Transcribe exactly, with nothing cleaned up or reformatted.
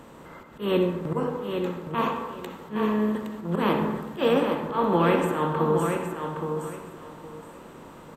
In, in, at, and, when, if, or more examples.